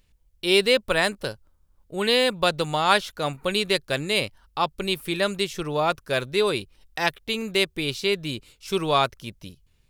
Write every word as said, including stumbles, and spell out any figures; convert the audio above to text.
एह्‌दे परैंत्त, उ'नें बदमाश कंपनी दे कन्नै अपनी फिल्म दी शुरुआत करदे होई ऐक्टिंग दे पेशे दी शुरुआत कीती।